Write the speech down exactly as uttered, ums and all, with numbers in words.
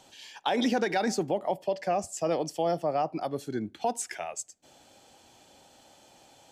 Eigentlich hat er gar nicht so Bock auf Podcasts, hat er uns vorher verraten, aber für den Podcast